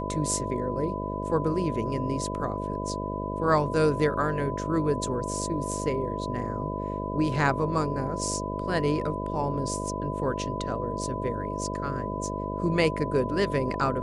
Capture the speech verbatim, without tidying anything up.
too severely for believing in these prophets, for although there are no druids or soothsayers now, we have among us plenty of palmists and fortune-tellers of various kinds, who make a good living out of